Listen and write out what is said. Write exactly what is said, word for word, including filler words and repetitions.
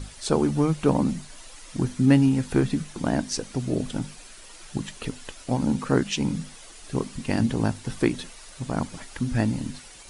So we worked on, with many a furtive glance at the water, which kept on encroaching till it began to lap the feet of our black companions.